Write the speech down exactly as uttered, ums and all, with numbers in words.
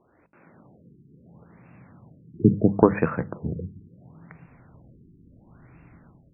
Чисто кофе хотели.